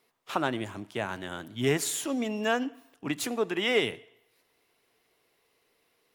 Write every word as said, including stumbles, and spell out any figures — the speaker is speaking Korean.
하나님이 함께하는 예수 믿는 우리 친구들이